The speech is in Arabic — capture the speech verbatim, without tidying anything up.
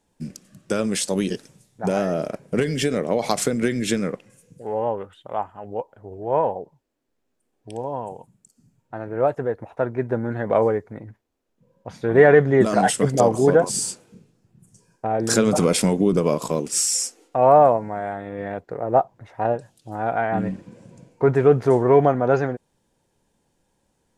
ده مش طبيعي. ده ده حقيقي. رينج جنرال، هو حرفيا رينج جنرال. واو بصراحة، و- واو. واو. انا دلوقتي بقيت محتار جدا مين هيبقى اول اتنين. اصل ريا ريبلي لا مش اكيد محتار موجودة. خالص. تخيل ما فاللي تبقاش موجودة بقى خالص. اه ما يعني تبقى لا مش عارف ما يعني كودي رودز ورومان ما لازم